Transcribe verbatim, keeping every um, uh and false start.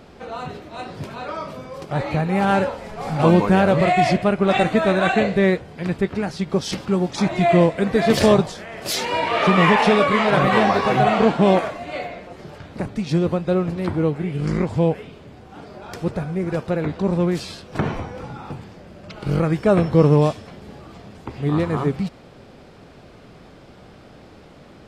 a escanear, a votar, a participar con la tarjeta de la gente en este clásico ciclo boxístico en T C Sports. Somos boxeo de primera, Millán de pantalón rojo, Castillo de pantalón negro, gris rojo, botas negras para el cordobés, radicado en Córdoba. Millán es de